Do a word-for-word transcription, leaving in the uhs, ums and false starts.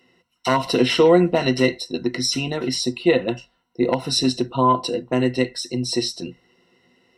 After assuring Benedict that the casino is secure, the officers depart at Benedict's insistence.